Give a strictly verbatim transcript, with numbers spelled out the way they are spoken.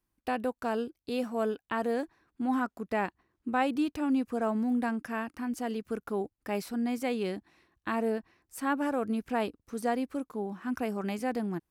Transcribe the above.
ताड'काल, ऐह'ल आरो महाकुटा बायदि थावनिफोराव मुंदांखा थानसालिफोरखौ गायसननाय जायो आरो सा भारतनिफ्राय फुजारिफोरखौ हांख्रायहरनाय जादोंमोन।